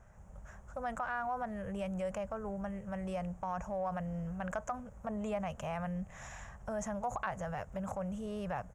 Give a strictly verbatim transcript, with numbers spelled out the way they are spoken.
คือมันก็อ้างว่ามันเรียนเยอะแกก็รู้มันมันเรียนป.โทมันมันก็ต้องมันเรียนไหนแกมันเออฉันก็อาจจะแบบเป็นคนที่แบบ